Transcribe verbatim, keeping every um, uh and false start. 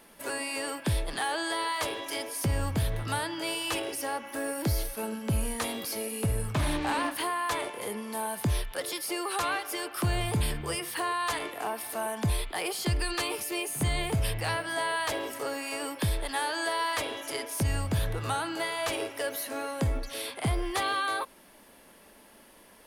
for you, and I liked it too, but my knees are bruised from kneeling to you. I've had enough, but you're too hard to quit. We've had our fun, now your sugar makes me sick. I've lied for you, and I liked it too, but my makeup's ruined, and now